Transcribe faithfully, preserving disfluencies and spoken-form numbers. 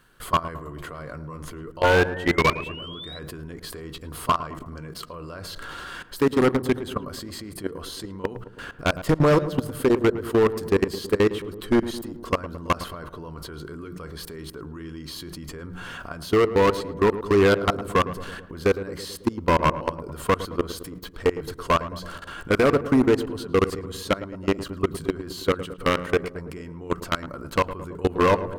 five, where we try and run through all the Geo action and look ahead to the next stage in five minutes or less. Stage eleven took us from Assisi to Osimo. Uh, Tim Wellens was the favourite before today's stage. With two steep climbs in the last five kilometres, it looked like a stage that really suited him, and so it was. He broke clear at the front with Z N X Stebar on the first of those steep paved climbs. Now the other pre-race possibility was Simon Yates would look to do his Search of Power trick and gain more time at the top of the overall.